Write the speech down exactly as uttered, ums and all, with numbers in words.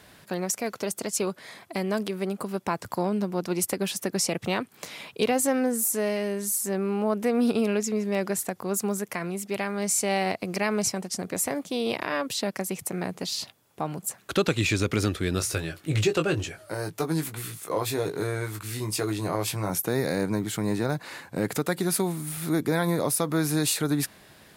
Kalinowskiego, który stracił nogi w wyniku wypadku. To było dwudziestego szóstego sierpnia. I razem z, z młodymi ludźmi z Białegostoku, z muzykami zbieramy się, gramy świąteczne piosenki, a przy okazji chcemy też pomóc. Kto taki się zaprezentuje na scenie? I gdzie to będzie? E, to będzie w, w, osie, w Gwincie o godzinie osiemnastej w najbliższą niedzielę. E, kto taki? To są generalnie osoby ze środowiska